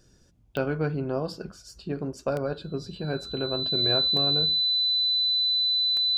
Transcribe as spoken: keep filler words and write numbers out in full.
Darüber hinaus existieren zwei weitere sicherheitsrelevante Merkmale.